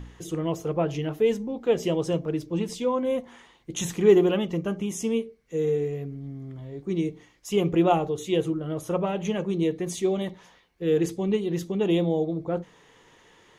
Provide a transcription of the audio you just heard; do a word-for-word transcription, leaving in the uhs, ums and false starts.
sulla nostra pagina Facebook, siamo sempre a disposizione e ci scrivete veramente in tantissimi, eh, quindi sia in privato sia sulla nostra pagina, quindi attenzione, eh, risponde, risponderemo comunque a